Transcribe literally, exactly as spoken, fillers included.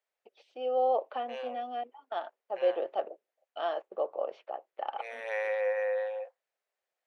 歴史を感じうん。ながら食べうん。る食べがすごく美味しかった。へえ。